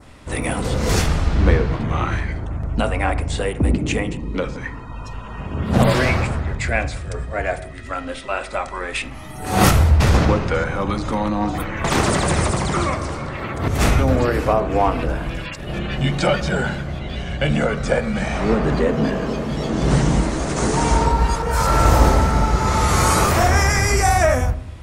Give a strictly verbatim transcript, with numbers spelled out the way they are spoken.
Anything else? Made up my mind. Nothing I can say to make you change it? Nothing. I'll arrange for your transfer right after we've run this last operation. What the hell is going on here? Don't worry about Wanda. You touch her, and you're a dead man. You're the dead man.